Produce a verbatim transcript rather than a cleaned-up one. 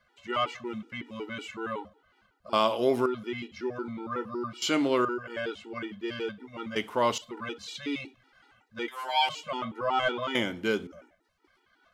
Joshua and the people of Israel uh, over the Jordan River, similar as what he did when they crossed the Red Sea. They crossed on dry land, didn't they?